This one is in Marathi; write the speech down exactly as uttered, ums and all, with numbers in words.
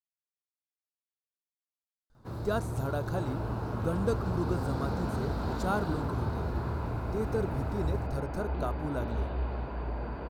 त्याच झाडाखाली गण्डकमृग जमातीचे चार लोक होते. ते तर भीतीने थरथर कापू लागले.